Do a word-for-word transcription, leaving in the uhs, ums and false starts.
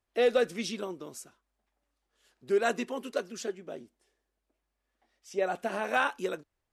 Elle doit être vigilante dans ça. De là dépend toute la Kedusha du Baït. Si elle a la Tahara, il y a la